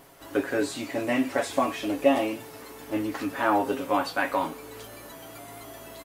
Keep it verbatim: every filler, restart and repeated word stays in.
because you can then press function again and you can power the device back on.